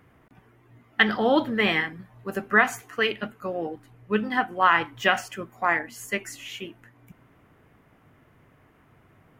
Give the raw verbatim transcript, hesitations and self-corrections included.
An old man, with a breastplate of gold, wouldn't have lied just to acquire six sheep.